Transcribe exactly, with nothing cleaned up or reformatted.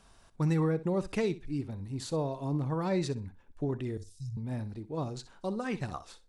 When they were at North Cape, even, he saw on the horizon, poor dear thin man that he was, a lighthouse.